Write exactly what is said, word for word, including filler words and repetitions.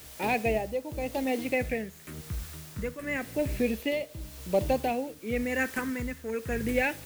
आ गया। देखो कैसा मैजिक है फ्रेंड्स। देखो मैं आपको फिर से बताता हूँ, ये मेरा थंब मैंने फोल्ड कर दिया।